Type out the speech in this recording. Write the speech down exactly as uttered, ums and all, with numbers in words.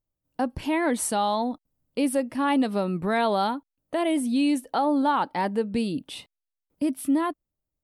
A parasol is a kind of umbrella that is used a lot at the beach. It's not